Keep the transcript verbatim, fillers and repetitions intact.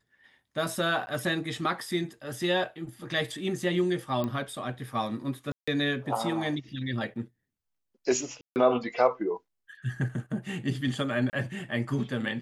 dass äh, sein Geschmackssinn sehr im Vergleich zu ihm sehr junge Frauen, halb so alte Frauen und dass seine Beziehungen ah. nicht lange halten. Es ist Leonardo DiCaprio. Ich bin schon ein, ein, ein guter Mensch.